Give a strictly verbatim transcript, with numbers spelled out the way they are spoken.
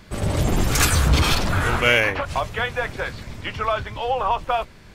Bang. I've gained access. Neutralizing all hostile.